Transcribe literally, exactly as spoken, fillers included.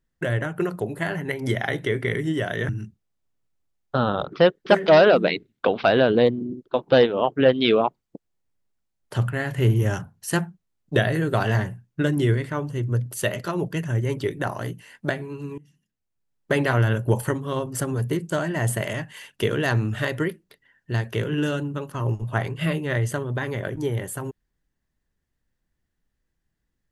Đề đó nó cũng khá là nan giải, kiểu kiểu như vậy á. Ừ. Ờ, thế sắp Với tới là bạn cũng phải là lên công ty mà không lên nhiều không? thật ra thì à, sắp để gọi là lên nhiều hay không thì mình sẽ có một cái thời gian chuyển đổi. Ban ban đầu là work from home, xong rồi tiếp tới là sẽ kiểu làm hybrid, là kiểu lên văn phòng khoảng hai ngày xong rồi ba ngày ở nhà, xong